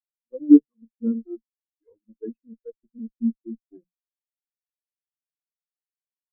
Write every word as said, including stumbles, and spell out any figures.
Members of its members, the organization effectively ceased to exist.